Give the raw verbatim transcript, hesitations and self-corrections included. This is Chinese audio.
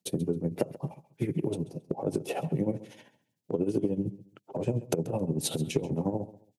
前这边干嘛？为什么我还在跳？因为我在这边好像得到了成就，然后